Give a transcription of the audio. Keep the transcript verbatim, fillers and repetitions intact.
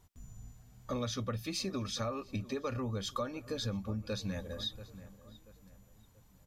En la superfície dorsal hi té berrugues còniques amb puntes negres.